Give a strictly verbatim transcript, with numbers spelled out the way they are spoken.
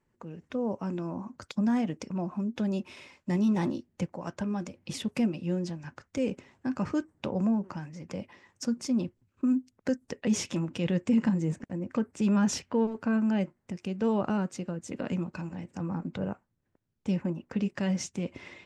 くると、あの、唱えるって、もう本当に何々ってこう頭で一生懸命言うんじゃなくて、なんかふっと思う感じで、そっちにふっと意識向けるっていう感じですかね。こっち今思考を考えたけど、ああ、違う違う、今考えたマントラっていうふうに繰り返して